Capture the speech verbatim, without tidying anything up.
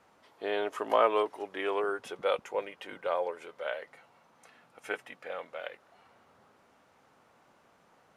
And for my local dealer, it's about twenty-two dollars a bag, a fifty pound bag.